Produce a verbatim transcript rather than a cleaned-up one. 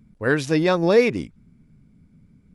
Where's the young lady?"